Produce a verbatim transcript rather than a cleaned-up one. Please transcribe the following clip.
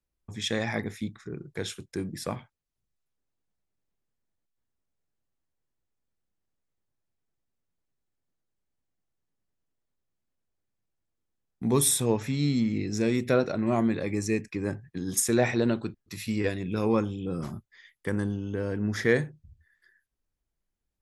مفيش أي حاجة فيك في الكشف الطبي، صح؟ بص، هو في زي ثلاث أنواع من الأجازات كده. السلاح اللي أنا كنت فيه يعني اللي هو ال... كان ال- المشاة.